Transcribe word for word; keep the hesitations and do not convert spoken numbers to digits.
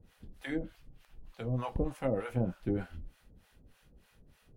Du, det var nok om fæle fint, du.